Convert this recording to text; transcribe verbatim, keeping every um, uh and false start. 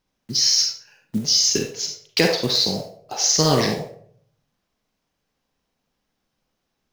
dix, dix-sept, quatre cents à Saint-Jean.